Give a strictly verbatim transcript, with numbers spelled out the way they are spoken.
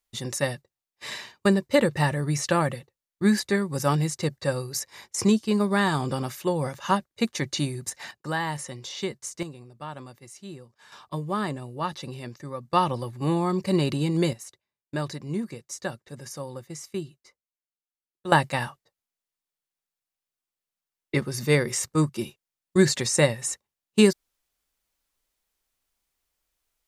set. When the pitter-patter restarted, Rooster was on his tiptoes, sneaking around on a floor of hot picture tubes, glass and shit stinging the bottom of his heel, a wino watching him through a bottle of warm Canadian mist, melted nougat stuck to the sole of his feet. Blackout. It was very spooky, Rooster says. He is